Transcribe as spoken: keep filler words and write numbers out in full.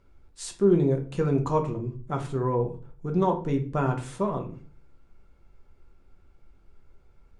Spooning at Killancodlem, after all, would not be bad fun.